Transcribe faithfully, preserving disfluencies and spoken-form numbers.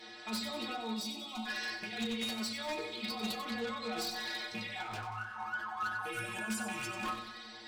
Para la oficina de administración y control de drogas. Yeah. Desde